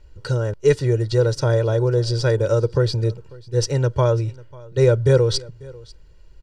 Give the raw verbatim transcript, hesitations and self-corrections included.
Con, if you're the jealous type, like what does it say? The other person that that's in the poly, they are better.